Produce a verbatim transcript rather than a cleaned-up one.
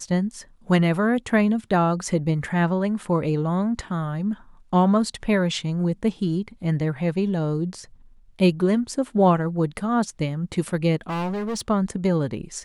instance, whenever a train of dogs had been traveling for a long time, almost perishing with the heat and their heavy loads, a glimpse of water would cause them to forget all their responsibilities,